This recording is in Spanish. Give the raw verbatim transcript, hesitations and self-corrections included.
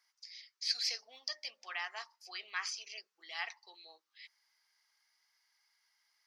Su segunda temporada fue más irregular como